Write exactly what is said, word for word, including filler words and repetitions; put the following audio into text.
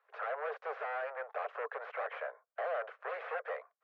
Timeless design and thoughtful construction. And free shipping.